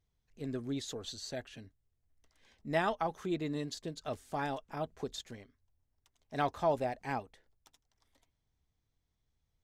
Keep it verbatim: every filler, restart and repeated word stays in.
in the Resources section. Now I'll create an instance of File Output Stream, and I'll call that Out.